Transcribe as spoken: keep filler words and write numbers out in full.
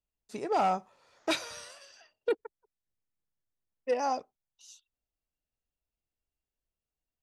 Wie immer. Ja.